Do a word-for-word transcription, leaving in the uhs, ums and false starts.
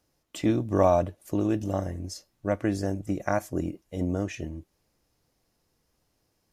Two broad, fluid lines represent the athlete in motion.